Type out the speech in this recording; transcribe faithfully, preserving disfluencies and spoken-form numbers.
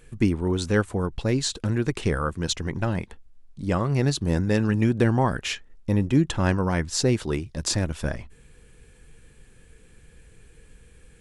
Beaver was therefore placed under the care of Mister McKnight. Young and his men then renewed their march, and in due time arrived safely at Santa Fe.